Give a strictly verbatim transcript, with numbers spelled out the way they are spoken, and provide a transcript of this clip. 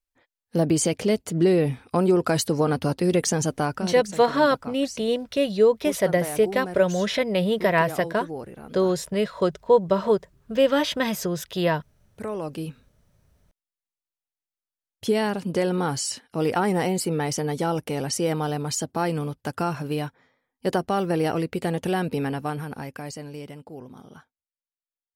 La Bicyclette Bleue on julkaistu vuonna उन्नीस सौ जब वह अपनी टीम के योग्य सदस्य का प्रमोशन नहीं करा सका तो उसने खुद को बहुत विवश महसूस किया। Prologi. Pierre Delmas oli aina ensimmäisenä jalkeella siemailemassa painunutta kahvia, jota palvelija oli pitänyt lämpimänä vanhanaikaisen lieden kulmalla.